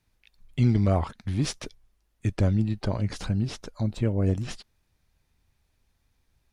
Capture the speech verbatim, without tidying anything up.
Ingmar Qvist est un militant extrémiste anti-royaliste.